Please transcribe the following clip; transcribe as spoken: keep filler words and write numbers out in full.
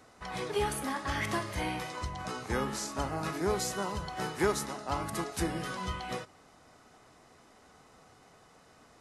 Wiosna, ach to ty. Wiosna, wiosna, wiosna, ach to ty.